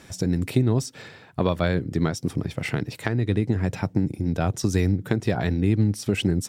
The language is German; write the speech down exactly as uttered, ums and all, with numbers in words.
ist in den Kinos. Aber weil die meisten von euch wahrscheinlich keine Gelegenheit hatten, ihn da zu sehen, könnt ihr ein Leben zwischen den